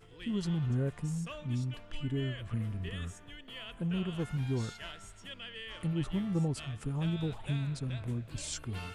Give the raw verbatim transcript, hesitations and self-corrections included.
He was an American named Peter Vandenberg, a native of New York, and was one of the most valuable hands on board the schooner.